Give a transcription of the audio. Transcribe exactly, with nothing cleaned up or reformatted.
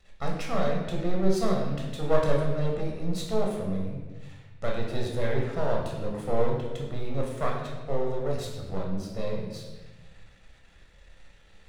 I try to be resigned to whatever may be in store for me, but it is very hard to look forward to being a fright all the rest of one's days.